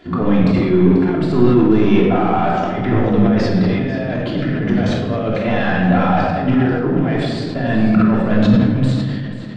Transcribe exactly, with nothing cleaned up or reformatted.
Going to absolutely uh, keep your old device of data, keep your address book, and uh, send your wife's and girlfriend's